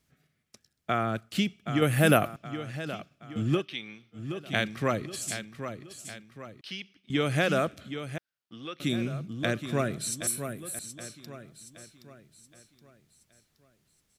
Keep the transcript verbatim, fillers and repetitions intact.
Uh, keep uh, your head up, uh, your head up, looking, looking at Christ, at Christ, at Christ. Keep your head up, your head looking at Christ, at Christ, at Christ, at Christ, at Christ.